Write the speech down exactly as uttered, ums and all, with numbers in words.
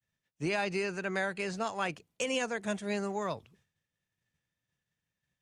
The idea that America is not like any other country in the world.